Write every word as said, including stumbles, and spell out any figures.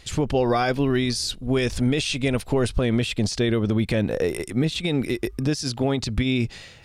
football rivalries with Michigan, of course, playing Michigan State over the weekend. Michigan, this is going to be